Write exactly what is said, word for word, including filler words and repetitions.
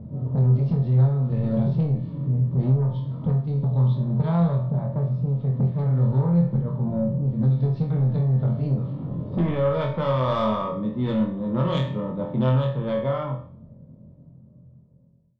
Las noticias llegaron desde Brasil. Estuvimos todo el tiempo concentrados, hasta casi sin festejar los goles, pero como intentando siempre meter en el partido. Sí, la verdad estaba metido en lo nuestro, la final nuestra de acá.